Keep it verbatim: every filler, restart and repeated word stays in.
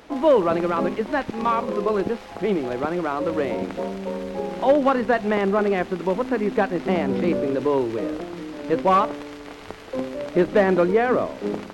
Bull running around the... Isn't that marvelous? The bull is just screamingly running around the ring. Oh, what is that man running after the bull? What's that he's got in his hand chasing the bull with? His what? His bandoliero.